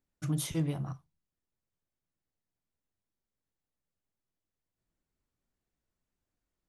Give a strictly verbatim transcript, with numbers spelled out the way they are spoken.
什么区别吗？